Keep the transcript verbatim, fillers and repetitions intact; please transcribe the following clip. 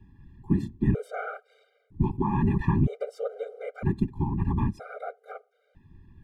คริสเตียนบอกว่าแนวทางนี้เป็นส่วนหนึ่งในภารกิจของรัฐบาลสหรัฐครับ